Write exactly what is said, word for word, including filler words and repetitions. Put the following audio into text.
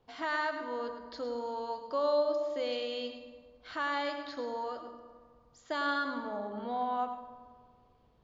have to go say hi to some more